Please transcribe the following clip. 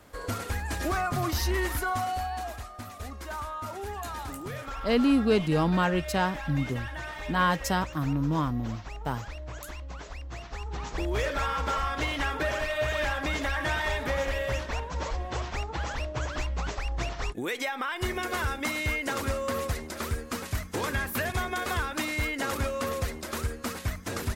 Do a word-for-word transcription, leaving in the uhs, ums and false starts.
Eluigwe dị ọmarịcha ndo na-acha anụnụ anụnụ taa. We jamani mama Amina huyo, unasema mama Amina huyo.